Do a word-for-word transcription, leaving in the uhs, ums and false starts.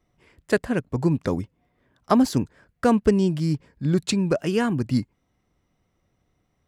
ꯆꯠꯊꯔꯛꯄꯒꯨꯝ ꯇꯧꯏ ꯑꯃꯁꯨꯡ ꯀꯝꯄꯅꯤꯒꯤ ꯂꯨꯆꯤꯡꯕ ꯑꯌꯥꯝꯕꯗꯤ